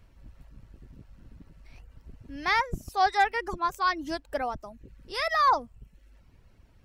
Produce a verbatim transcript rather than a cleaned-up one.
मैं सोल्जर के घमासान युद्ध करवाता हूँ। ये लो।